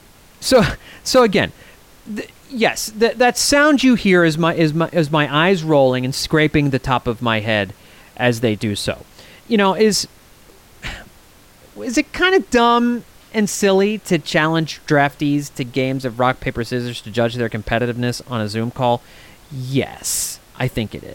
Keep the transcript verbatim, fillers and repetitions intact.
So, so again, th- yes, th- that sound you hear is my is my is my eyes rolling and scraping the top of my head as they do so. You know, is is it kind of dumb and silly to challenge draftees to games of rock, paper, scissors to judge their competitiveness on a Zoom call? Yes, I think it